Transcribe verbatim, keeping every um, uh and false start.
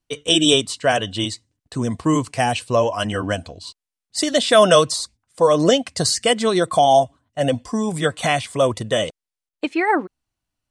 eighty-eight strategies to improve cash flow on your rentals. See the show notes for a link to schedule your call and improve your cash flow today. If you're a